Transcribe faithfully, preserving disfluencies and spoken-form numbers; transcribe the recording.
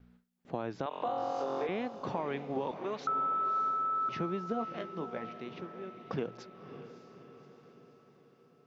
For example, the main coring work will stop, nature reserve and no vegetation will be cleared.